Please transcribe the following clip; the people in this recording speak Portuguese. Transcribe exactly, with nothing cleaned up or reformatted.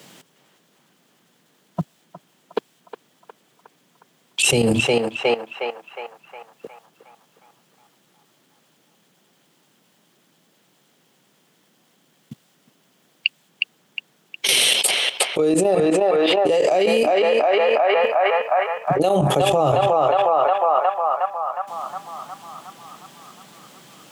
Sim, sim, sim, sim, sim, sim, sim. Pois é, pois é, pois é. E aí, aí, aí, aí, aí, aí, aí, não, pode falar, pode falar, pode falar.